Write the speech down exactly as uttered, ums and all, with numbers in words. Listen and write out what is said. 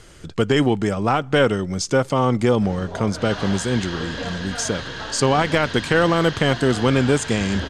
but they will be a lot better when Stephon Gilmore comes back from his injury in week seven. So I got the Carolina Panthers winning this game